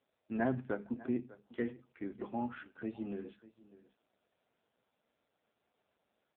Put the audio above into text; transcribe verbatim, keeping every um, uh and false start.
Nab va couper quelques branches résineuses.